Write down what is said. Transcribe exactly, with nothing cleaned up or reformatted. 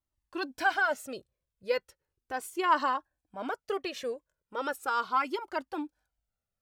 क्रुद्धः अस्मि यत् तस्याः मम त्रुटिषु मम साहाय्यं कर्तुं